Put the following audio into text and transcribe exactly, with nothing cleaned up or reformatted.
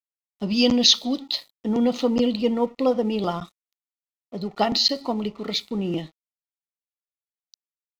Havia nascut en una família noble de Milà, educant-se com li corresponia.